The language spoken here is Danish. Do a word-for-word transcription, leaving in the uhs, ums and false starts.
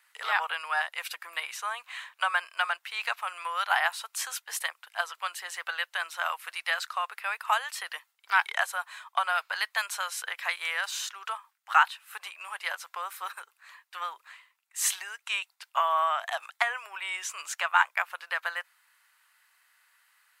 eller ja. hvor det nu er, efter gymnasiet, ikke? Når man, når man piker på en måde, der er så tidsbestemt. Altså, grunden til at se balletdansere er jo, fordi deres kroppe kan jo ikke holde til det. Nej. Altså, og når balletdansers karriere slutter brat, fordi nu har de altså både fået, du ved, slidgigt og um, alle mulige sådan skavanker for det der ballet